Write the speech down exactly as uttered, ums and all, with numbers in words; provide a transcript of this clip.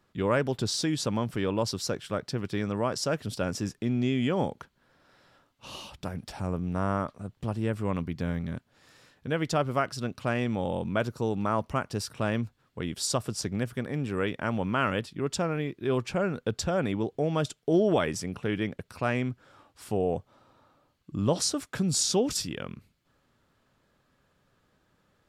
You're able to sue someone for your loss of sexual activity in the right circumstances in New York. Oh, don't tell them that. Bloody everyone will be doing it. In every type of accident claim or medical malpractice claim where you've suffered significant injury and were married, your attorney, your attorney will almost always include a claim for loss of consortium.